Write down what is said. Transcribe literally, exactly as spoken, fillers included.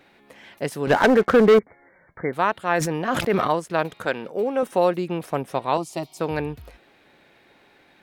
Es wurde angekündigt, Privatreisen nach dem Ausland können ohne Vorliegen von Voraussetzungen